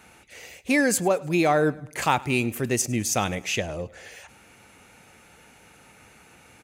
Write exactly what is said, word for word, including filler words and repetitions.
Here's what we are copying for this new Sonic show.